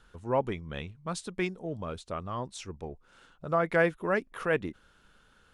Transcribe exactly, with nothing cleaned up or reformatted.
of robbing me must have been almost unanswerable, and I gave great credit